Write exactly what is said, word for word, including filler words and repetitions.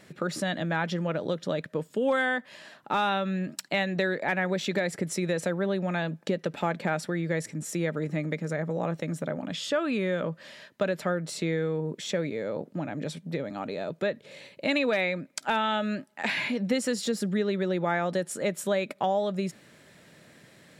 percent imagine what it looked like before. Um, and there, and I wish you guys could see this. I really want to get the podcast where you guys can see everything because I have a lot of things that I want to show you, but it's hard to show you when I'm just doing audio. But anyway, um, this is just really, really wild. It's, it's like all of these